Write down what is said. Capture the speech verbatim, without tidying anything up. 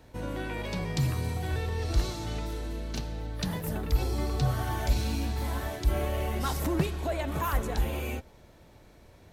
Mafuriko yakaja.